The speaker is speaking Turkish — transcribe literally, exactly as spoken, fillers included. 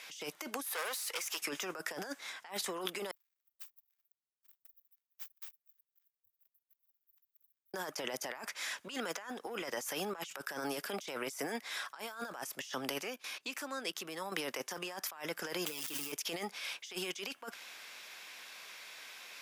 manşetti. Bu söz eski Kültür Bakanı Ertuğrul Günay'ı hatırlatarak bilmeden Urla'da Sayın Başbakan'ın yakın çevresinin ayağına basmışım dedi. Yıkımın iki bin on birde tabiat varlıkları ile ilgili yetkinin Şehircilik Bakanı